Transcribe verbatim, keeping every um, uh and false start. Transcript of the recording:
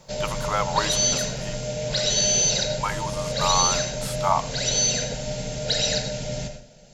different collaborations with different people. Like, it was a non-stop.